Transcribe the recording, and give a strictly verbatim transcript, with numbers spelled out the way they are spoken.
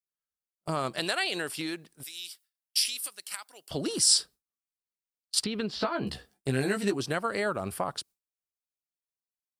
Um, and then I interviewed the chief of the Capitol Police, Stephen Sund, in an interview that was never aired on Fox.